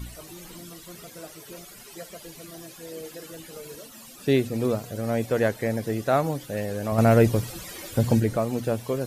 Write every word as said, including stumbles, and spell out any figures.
también teniendo en cuenta que la afición ya está pensando en ese derbi ante el Oviedo. Sí, sin duda, era una victoria que necesitábamos, eh, de no ganar hoy pues nos complicamos muchas cosas.